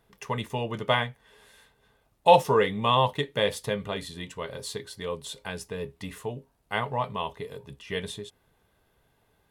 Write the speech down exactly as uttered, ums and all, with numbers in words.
twenty-four with a bang. Offering market best ten places each way at six of the odds as their default outright market at the Genesis.